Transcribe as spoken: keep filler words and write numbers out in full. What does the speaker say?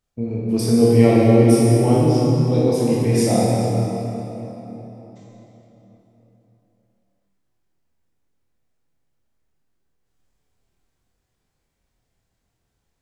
Com você novinho ali, vinte e cinco anos, não vai conseguir pensar.